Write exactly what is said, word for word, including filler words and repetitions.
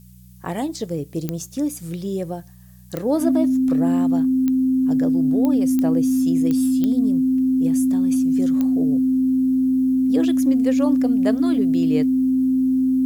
Оранжевое переместилось влево, розовое вправо, а голубое стало сизо-синим и осталось вверху. Ежик с медвежонком давно любили это.